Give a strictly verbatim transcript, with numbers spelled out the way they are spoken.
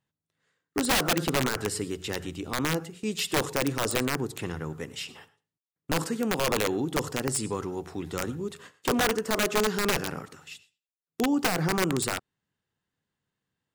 روز اولی که به مدرسه جدیدی آمد، هیچ دختری حاضر نبود کنار او بنشیند. نقطه مقابل او دختر زیبارو و پولداری بود که مورد توجه همه قرار داشت. او در همان روز